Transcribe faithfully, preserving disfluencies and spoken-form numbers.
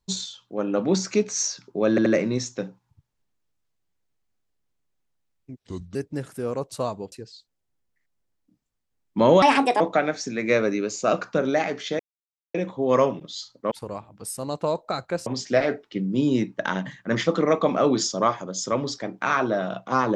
ولا بوسكيتس ولا انيستا؟ اديتني اختيارات صعبة يس. ما هو اي حد يتوقع نفس الاجابه دي، بس اكتر لاعب شارك هو راموس بصراحة، بس انا اتوقع كاس. راموس لاعب كميه، انا مش فاكر الرقم قوي الصراحه، بس راموس كان اعلى اعلى